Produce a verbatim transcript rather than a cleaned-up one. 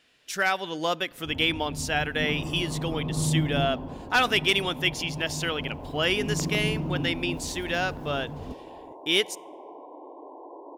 Travel to Lubbock for the game on Saturday. He is going to suit up. I don't think anyone thinks he's necessarily going to play in this game when they mean suit up, but it's